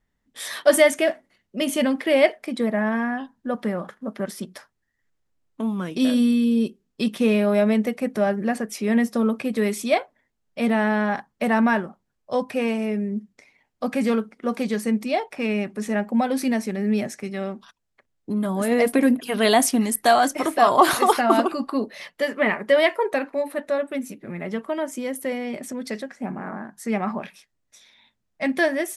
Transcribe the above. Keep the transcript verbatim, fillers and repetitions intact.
O sea, es que me hicieron creer que yo era lo peor, lo peorcito. Oh my God. Y, y que obviamente que todas las acciones, todo lo que yo decía era, era malo. O que, o que yo lo, lo que yo sentía que pues eran como alucinaciones mías, que yo No, es- bebé, es- pero ¿en qué relación estabas, por esta- favor? estaba cucú. Entonces, bueno, te voy a contar cómo fue todo al principio. Mira, yo conocí a este, a este muchacho que se llamaba, se llama Jorge. Entonces,